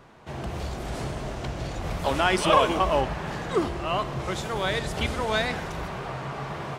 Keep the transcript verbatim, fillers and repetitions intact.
Oh, nice one. Uh-oh. Oh, push it away. Just keep it away.